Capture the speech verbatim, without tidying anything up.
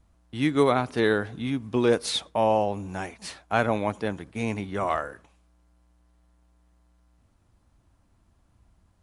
You go out there, you blitz all night. I don't want them to gain a yard.